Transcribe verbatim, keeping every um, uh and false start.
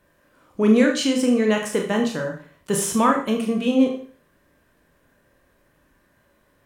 When you're choosing your next adventure, the smart and convenient